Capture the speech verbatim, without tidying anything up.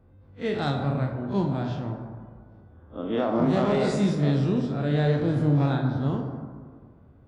Ah, barraco. On va això? Ja porta sis mesos, ara ja podem fer un balanç, no?